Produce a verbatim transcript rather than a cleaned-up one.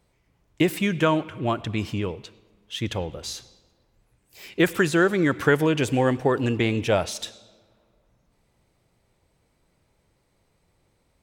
If you don't want to be healed, she told us, if preserving your privilege is more important than being just,